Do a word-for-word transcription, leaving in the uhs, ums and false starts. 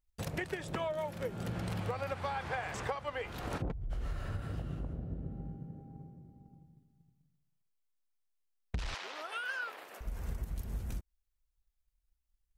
Get this door open! Running a bypass. Cover me.